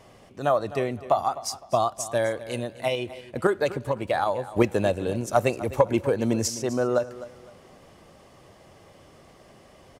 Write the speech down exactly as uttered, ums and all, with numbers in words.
They know what they're doing, but but they're in an, a, a group they could probably get out of with the Netherlands. I think you're probably putting them in a similar